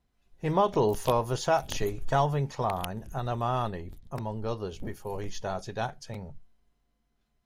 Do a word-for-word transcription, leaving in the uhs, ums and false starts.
He modelled for Versace, Calvin Klein and Armani, among others, before he started acting.